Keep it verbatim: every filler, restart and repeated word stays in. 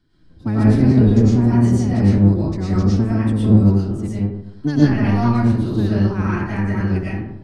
怀揣着就出发的期待生活，只要出发就会有可能性。那来到二十九岁的话，大家的感